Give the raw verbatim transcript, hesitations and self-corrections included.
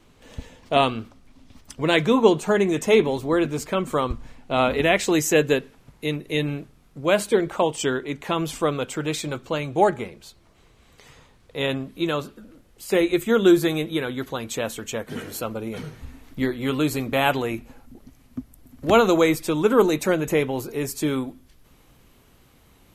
Um, when I Googled turning the tables, where did this come from? Uh, it actually said that in, in Western culture, it comes from a tradition of playing board games. And, you know, say if you're losing, and you know, you're playing chess or checkers with somebody and you're, you're losing badly, one of the ways to literally turn the tables is to